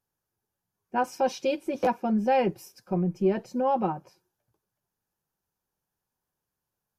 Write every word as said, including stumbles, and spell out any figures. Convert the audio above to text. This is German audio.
Das versteht sich ja von selbst, kommentiert Norbert.